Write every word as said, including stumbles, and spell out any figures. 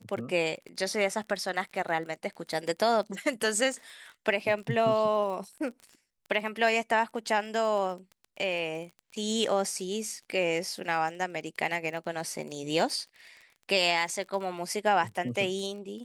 Ujú. porque yo soy de esas personas que realmente escuchan de todo. Entonces, por ejemplo, por ejemplo, hoy estaba escuchando eh, T O Cs, que es una banda americana que no conoce ni Dios, que hace como música bastante indie.